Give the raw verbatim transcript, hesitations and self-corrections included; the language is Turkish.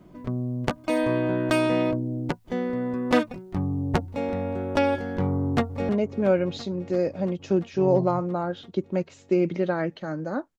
Zannetmiyorum şimdi hani çocuğu Hı hı. olanlar gitmek isteyebilir erkenden.